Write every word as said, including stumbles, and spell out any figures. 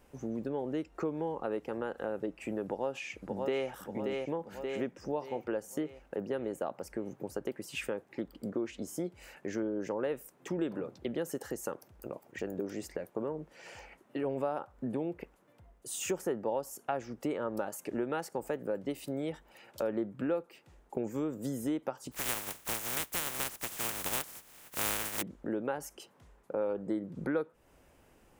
vous vous demandez comment avec, un, avec une broche, broche d'air uniquement, je vais pouvoir remplacer eh bien, mes arbres. Parce que vous constatez que si je fais un clic gauche ici, j'enlève je, tous les blocs. Et eh bien c'est très simple. Alors j'aide juste la commande. Et on va donc sur cette brosse ajouter un masque. Le masque en fait va définir euh, les blocs qu'on veut viser particulièrement. Le masque euh, des blocs